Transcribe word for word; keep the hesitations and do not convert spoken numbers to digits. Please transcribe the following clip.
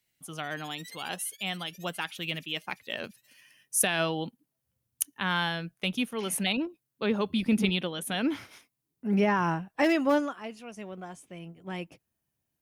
are annoying to us and like what's actually going to be effective. So um, thank you for listening. We hope you continue to listen. Yeah. I mean, one, I just want to say one last thing. Like,